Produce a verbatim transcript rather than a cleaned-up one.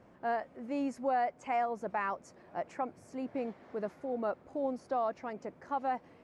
Uh, these were tales about uh, Trump sleeping with a former porn star, trying to cover